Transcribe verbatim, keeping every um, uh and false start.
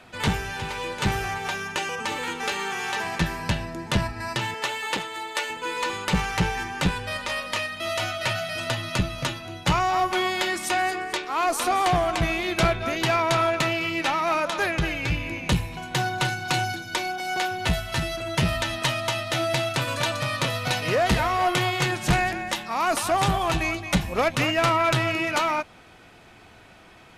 रटियाड़ी रात